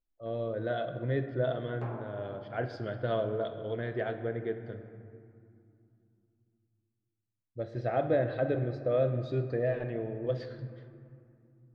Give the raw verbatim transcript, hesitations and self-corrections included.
اه لا، اغنيه لا امان، آه، مش عارف سمعتها ولا لا، الاغنيه دي عجباني جدا. بس ساعات بينحدر مستواه الموسيقي يعني وبس.